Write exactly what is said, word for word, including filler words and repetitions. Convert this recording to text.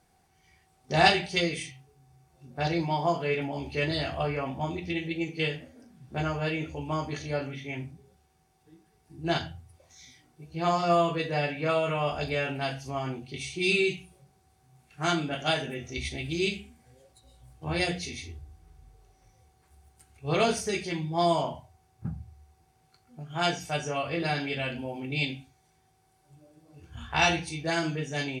درکش برای ماها غیر ممکنه، آیا ما میتونیم بگیم که بنابراین خب ما بیخیال میشیم؟ نه. آب دریا را اگر نتوان کشید هم به قدر تشنگی باید چشید. درسته که ما از فضائل امیرالمومنین هر چی دم بزنیم